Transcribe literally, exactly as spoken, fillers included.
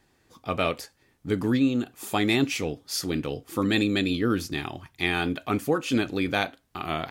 about the green financial swindle for many, many years now. And unfortunately, that uh,